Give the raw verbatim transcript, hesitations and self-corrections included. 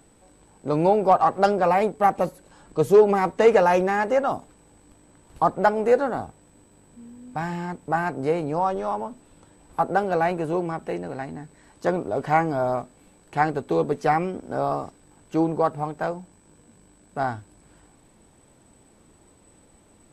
là ngôn còn ọt đăng cả lại prap cái xuông mà tế cả lại na tiết nó ọt đăng tiết đó nè ba ba dễ nho nho mà ọt đăng cả lại cái xuông mà tế nó cả lại na chẳng ở khang ở khang từ tua bờ chấm chun quạt phong tấu và